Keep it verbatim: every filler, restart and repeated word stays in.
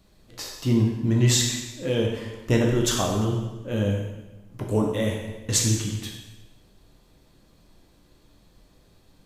Din menisk, øh, den er blevet travlet øh, på grund af, af slidgigt.